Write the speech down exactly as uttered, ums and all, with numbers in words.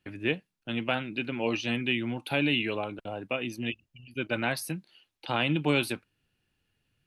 evde. Hani ben dedim orijinalinde yumurtayla yiyorlar galiba. İzmir'e gittiğimizde denersin. Tahinli boyoz